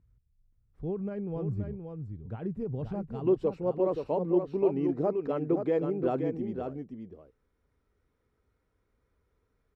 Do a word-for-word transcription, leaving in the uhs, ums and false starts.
Four nine one zero. গাড়িতে বসা কালো চশমা পরা সব লোকগুলো নির্ঘাত কাণ্ডজ্ঞানহীন রাজনীতিবিদ রাজনীতিবিদ হয়।